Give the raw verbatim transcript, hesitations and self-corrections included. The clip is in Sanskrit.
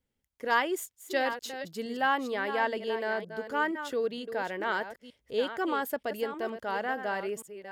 क्राइस्टचर्च जिल्लान्यायालयेन दुकान चोरी कारणात् एकमासपर्यन्तं कारागारे